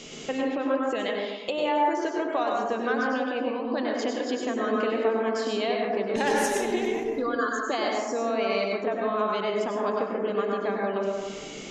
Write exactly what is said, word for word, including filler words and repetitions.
per l'informazione. E a questo proposito immagino che comunque nel centro ci siano anche le farmacie, perché lui funziona spesso e potremmo avere, diciamo, qualche problematica con lo